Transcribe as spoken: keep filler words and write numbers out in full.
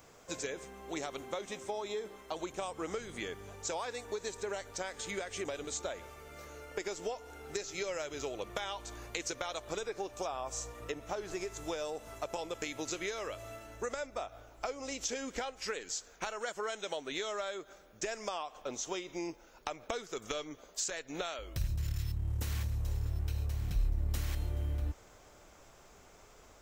We haven't voted for you and we can't remove you. So I think with this direct tax you actually made a mistake. Because what this euro is all about, it's about a political class imposing its will upon the peoples of Europe. Remember, only two countries had a referendum on the euro, Denmark and Sweden, and both of them said no.